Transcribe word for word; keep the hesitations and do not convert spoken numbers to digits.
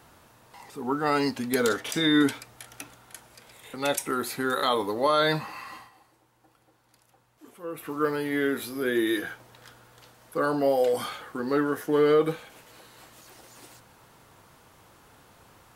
So we're going to get our two connectors here out of the way. First we're going to use the thermal remover fluid.